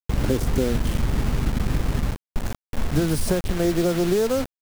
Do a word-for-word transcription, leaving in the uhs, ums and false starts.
Teste. This is sete e meio de gasolina.